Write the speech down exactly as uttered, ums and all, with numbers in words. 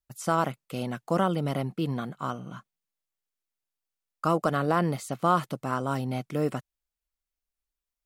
saarekkeina Korallimeren pinnan alla. Kaukana lännessä vaahtopäälaineet löivät